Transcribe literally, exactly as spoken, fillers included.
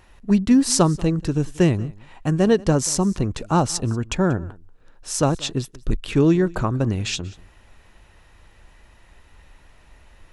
We do something to the thing, and then it does something to us in return. Such is the peculiar combination.